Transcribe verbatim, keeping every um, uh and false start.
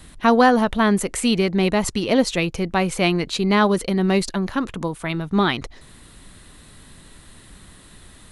How well her plan succeeded may best be illustrated by saying that she now was in a most uncomfortable frame of mind.